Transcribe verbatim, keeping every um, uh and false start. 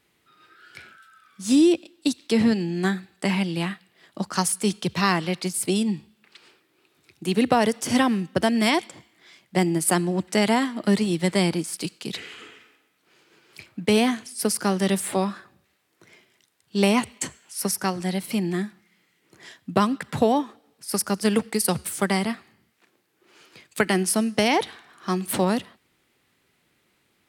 Gi ikke hundene det hellige, og kast ikke perler til svin. De vil bare trampe dem ned, vende seg mot dere og rive dere i stykker. Be, så skal dere få. Let, så skal dere finne. Bank på, så skal det lukkes opp for dere. For den som ber, han får.